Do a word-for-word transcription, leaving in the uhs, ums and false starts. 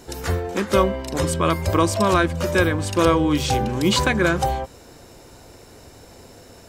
Então, vamos para a próxima live que teremos para hoje no Instagram.